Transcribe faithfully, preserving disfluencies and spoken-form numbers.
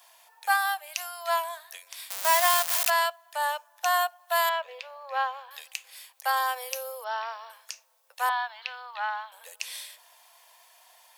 Babirua, Babirua.